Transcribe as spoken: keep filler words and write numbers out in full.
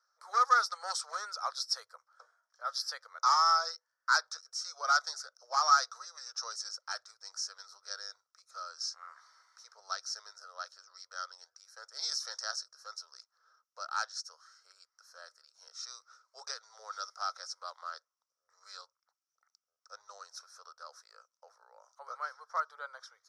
whoever has the most wins, I'll just take them. I'll just take them at that. I I do, see what I think. While I agree with your choices, I do think Simmons will get in because mm. people like Simmons and like his rebounding and defense, and he is fantastic defensively. But I just still hate the fact that he can't shoot. We'll get more in another podcast about my real annoyance with Philadelphia overall. Oh, we might. We'll probably do that next week.